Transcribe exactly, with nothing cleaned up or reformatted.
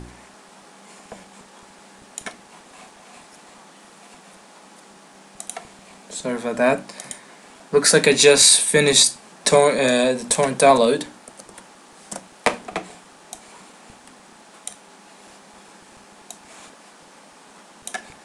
Sorry about that. Looks like I just finished tor uh, the torrent download.